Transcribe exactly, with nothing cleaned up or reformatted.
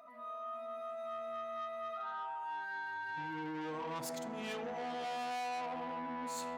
You asked me once